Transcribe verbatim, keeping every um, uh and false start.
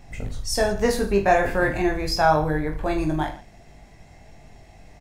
options. So this would be better for an interview style where you're pointing the mic.